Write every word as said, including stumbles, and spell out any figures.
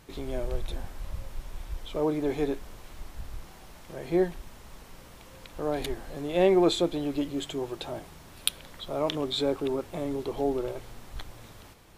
sticking out right there. So I would either hit it right here or right here. And the angle is something you get used to over time. So I don't know exactly what angle to hold it at.